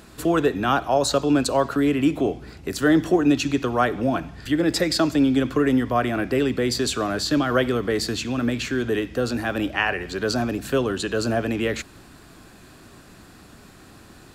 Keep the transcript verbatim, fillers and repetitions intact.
For that not all supplements are created equal. It's very important that you get the right one. If you're gonna take something, you're gonna put it in your body on a daily basis or on a semi-regular basis, you wanna make sure that it doesn't have any additives, it doesn't have any fillers, it doesn't have any of the extra